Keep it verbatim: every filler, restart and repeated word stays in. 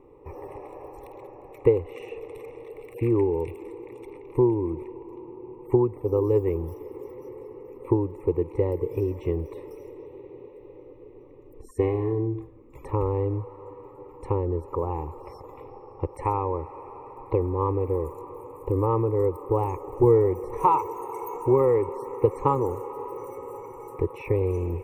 Fish, fuel, food, food for the living, food for the dead agent. Sand, time, time is glass, a tower, thermometer, thermometer of black, words, ha! Words, the tunnel, the train.